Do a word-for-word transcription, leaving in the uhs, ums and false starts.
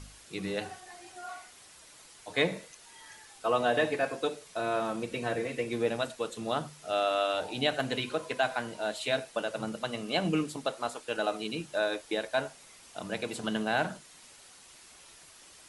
gitu ya. Oke, kalau nggak ada kita tutup uh, meeting hari ini. Thank you very much buat semua. Uh, ini akan di-record, kita akan uh, share kepada teman-teman yang yang belum sempat masuk ke dalam ini. Uh, biarkan uh, mereka bisa mendengar.